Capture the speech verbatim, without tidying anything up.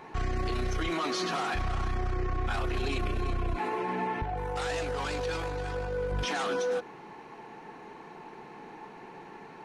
In three months' time, I'll be leaving. I am going to challenge them.